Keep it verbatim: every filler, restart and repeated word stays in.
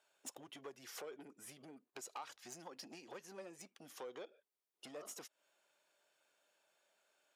ist gut über die Folgen sieben bis acht. Wir sind heute, nee, heute sind wir in der siebten Folge. Die letzte